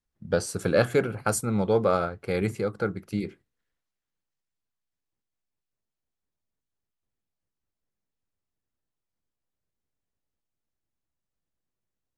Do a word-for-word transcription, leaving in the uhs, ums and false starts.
بس في الاخر حاسس ان الموضوع بقى كارثي اكتر بكتير.